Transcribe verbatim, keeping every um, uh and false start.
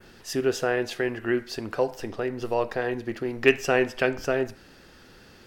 pseudoscience, fringe groups, and cults, and claims of all kinds between good science, junk science.